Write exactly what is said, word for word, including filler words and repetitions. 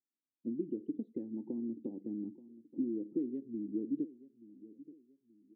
Un video a tutto schermo con Totem, il player video di The